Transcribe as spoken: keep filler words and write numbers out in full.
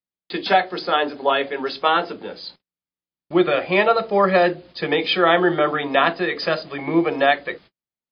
to check for signs of life and responsiveness. With a hand on the forehead to make sure I'm remembering not to excessively move a neck that